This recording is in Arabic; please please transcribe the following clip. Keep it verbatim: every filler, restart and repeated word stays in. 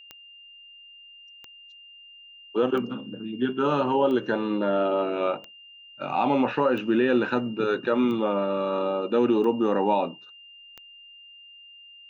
مدرب المدير ده هو اللي كان آه، عمل مشروع اشبيليه اللي خد كام آه، دوري اوروبي ورا بعض.